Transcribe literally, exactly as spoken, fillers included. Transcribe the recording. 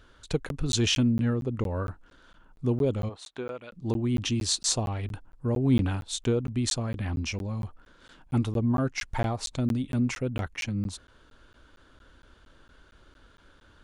took a position near the door. The widow stood at Luigi's side, Rowena stood beside Angelo, and the march passed and the introductions.